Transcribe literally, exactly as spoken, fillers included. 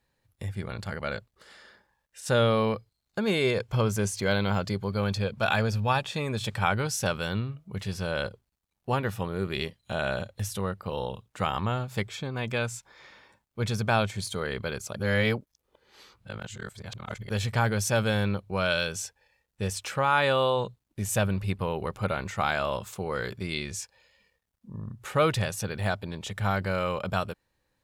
if you want to talk about it. So let me pose this to you. I don't know how deep we'll go into it, but I was watching The Chicago Seven, which is a wonderful movie, uh, historical drama, fiction, I guess, which is about a true story, but it's like very, I'm not sure if the Chicago Seven was this trial. These seven people were put on trial for these protests that had happened in Chicago about the